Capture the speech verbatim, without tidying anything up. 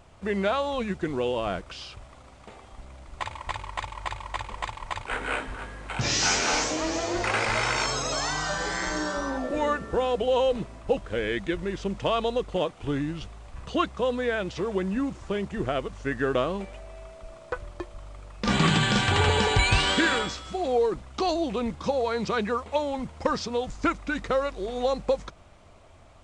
I mean, now you can relax. Word problem. Okay, give me some time on the clock, please. Click on the answer when you think you have it figured out. Here's four golden coins and your own personal fifty carat lump of...